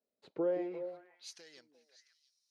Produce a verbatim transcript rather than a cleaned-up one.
Spray. Stay in.